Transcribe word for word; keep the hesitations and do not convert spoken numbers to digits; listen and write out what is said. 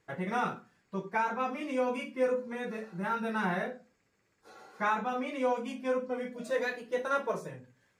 ठीक ना। तो कार्बामीन यौगिक के रूप में ध्यान देना है, कार्बामीन यौगिक के रूप में भी पूछेगा कि कितना परसेंट,